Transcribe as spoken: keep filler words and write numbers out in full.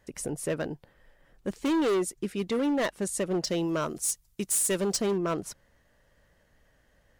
six and seven. The thing is, if you're doing that for seventeen months, it's seventeen months.